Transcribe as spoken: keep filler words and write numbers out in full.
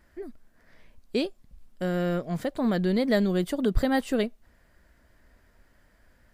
Et euh, en fait, on m'a donné de la nourriture de prématuré.